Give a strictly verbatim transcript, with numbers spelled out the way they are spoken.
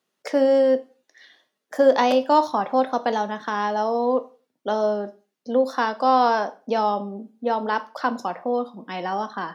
คือ คือไอซ์ก็ขอโทษเขาไปแล้วนะคะ แล้ว เอ่อ ลูกค้าก็ยอม ยอมรับคำขอโทษของไอซ์แล้วอะค่ะ